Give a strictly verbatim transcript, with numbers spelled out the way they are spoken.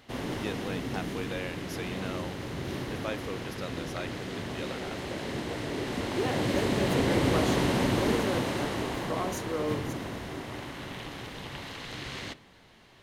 get like halfway there and say, you know, if I focused on this, I could get the other halfway? Yeah, that, that's a great question. What is a, a crossroads